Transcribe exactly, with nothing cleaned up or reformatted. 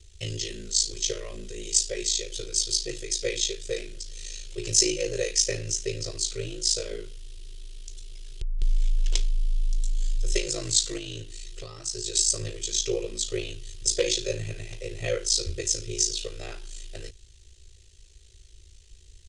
engines which are on the spaceship, so the specific spaceship things. We can see here that it extends things on screen, so the things on screen class is just something which is stored on the screen. The spaceship then inherits some bits and pieces from that, and the